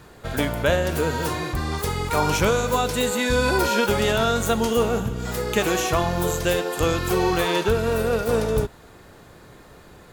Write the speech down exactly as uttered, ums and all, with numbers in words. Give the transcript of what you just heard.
Plus belle, quand je vois tes yeux, je deviens amoureux. Quelle chance d'être tous les deux.